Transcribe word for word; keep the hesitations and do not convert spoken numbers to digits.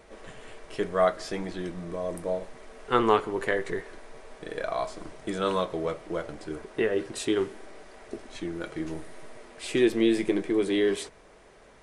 Kid Rock sings you volleyball. Unlockable character. Yeah, awesome. He's an unlockable wep weapon too. Yeah, you can shoot him. Shoot him at people. Shoot his music into people's ears.